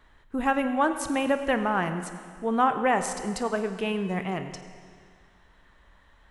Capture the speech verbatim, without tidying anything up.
who having once made up their minds will not rest until they have gained their end.